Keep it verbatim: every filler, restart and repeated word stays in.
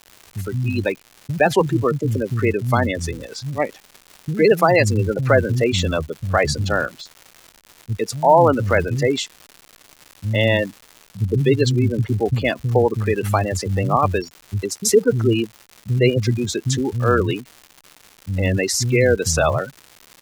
for me, like, that's what people are thinking of creative financing is. Right. Creative financing is in the presentation of the price and terms. It's all in the presentation. And the biggest reason people can't pull the creative financing thing off is, is typically they introduce it too early and they scare the seller.